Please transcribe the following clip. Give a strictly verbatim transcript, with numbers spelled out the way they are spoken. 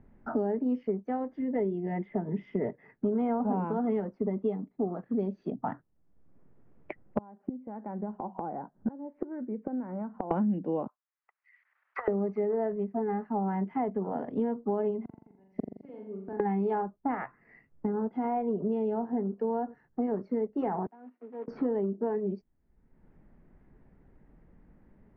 和历史交织的一个城市，里面有很多很有趣的店铺，我特别喜欢。哇，听起来感觉好好呀！那它是不是比芬兰要好玩很多？对，我觉得比芬兰好玩太多了，因为柏林它城市比芬兰要大，然后它里面有很多很有趣的店，我当时就去了一个女